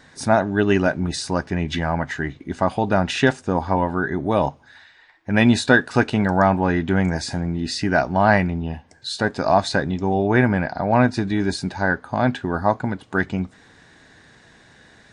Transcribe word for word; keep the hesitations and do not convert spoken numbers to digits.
It's not really letting me select any geometry. If I hold down Shift though, however, it will. And then you start clicking around while you're doing this, and then you see that line and you start to offset and you go, well, wait a minute, I wanted to do this entire contour. How come it's breaking?